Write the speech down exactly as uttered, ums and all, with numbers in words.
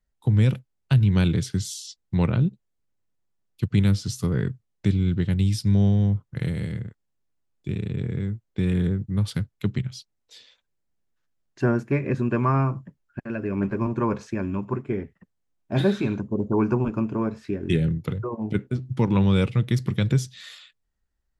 ¿Comer animales es moral? ¿Qué opinas esto de, del veganismo? Eh, de, de, no sé, ¿qué opinas? Sabes que es un tema relativamente controversial, ¿no? Porque es reciente, pero se ha vuelto muy controversial. Siempre. Pero, Pero es por lo moderno que es, porque antes